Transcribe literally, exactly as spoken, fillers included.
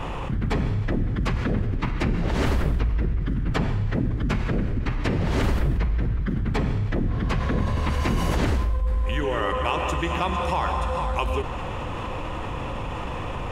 You are about to become part of the...